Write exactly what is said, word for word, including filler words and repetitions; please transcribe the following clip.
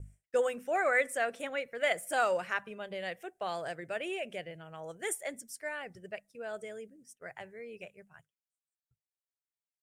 going forward. So can't wait for this. So happy Monday Night Football, everybody. Get in on all of this and subscribe to the BetQL Daily Boost wherever you get your podcast.